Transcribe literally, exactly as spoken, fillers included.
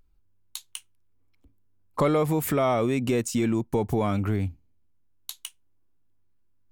Colorful flower wey get yellow, purple and green.